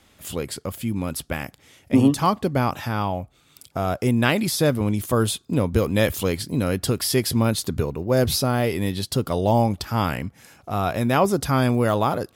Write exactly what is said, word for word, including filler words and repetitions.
Netflix a few months back, and mm-hmm. he talked about how uh, in ninety-seven, when he first, you know, built Netflix, you know, it took six months to build a website, and it just took a long time. Uh, and that was a time where a lot of